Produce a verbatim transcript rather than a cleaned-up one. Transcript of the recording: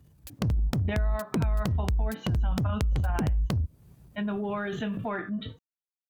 There are powerful forces on both sides, and the war is important